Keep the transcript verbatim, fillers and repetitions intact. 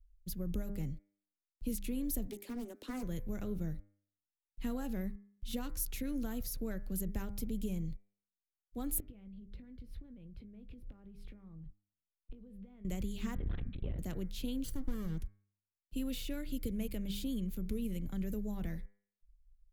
were broken. His dreams of becoming a pilot were over. However, Jacques' true life's work was about to begin. Once again, he turned to swimming to make his body strong. It was then that he had an idea that would change the world. He was sure he could make a machine for breathing under the water.